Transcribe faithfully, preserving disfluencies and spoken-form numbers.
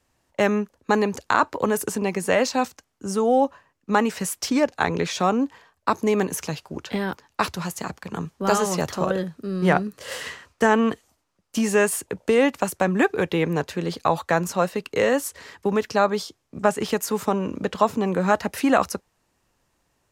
ähm, man nimmt ab und es ist in der Gesellschaft so manifestiert eigentlich schon, abnehmen ist gleich gut. Ja. Ach, du hast ja abgenommen. Wow, das ist ja toll. toll. Mhm. Ja. Dann dieses Bild, was beim Lipödem natürlich auch ganz häufig ist, womit, glaube ich, was ich jetzt so von Betroffenen gehört habe, viele auch zu